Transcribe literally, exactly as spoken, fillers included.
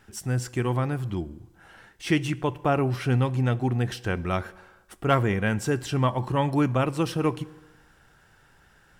skierowane w dół. Siedzi podparłszy nogi na górnych szczeblach. W prawej ręce trzyma okrągły, bardzo szeroki